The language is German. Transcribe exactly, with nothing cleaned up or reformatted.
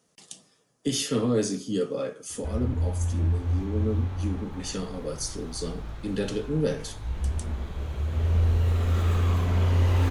Ich verweise hierbei vor allem auf die Millionen jugendlicher Arbeitsloser in der Dritten Welt.